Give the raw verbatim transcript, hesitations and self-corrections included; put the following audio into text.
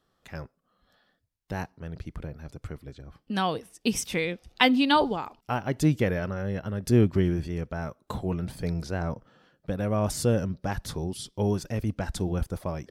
count. That many people don't have the privilege of. No, it's it's true. And you know what? I, I do get it, and I and I do agree with you about calling things out. But there are certain battles, or is every battle worth the fight?